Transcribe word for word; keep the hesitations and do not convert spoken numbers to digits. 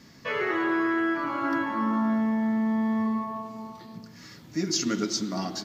The instrument at St Mark's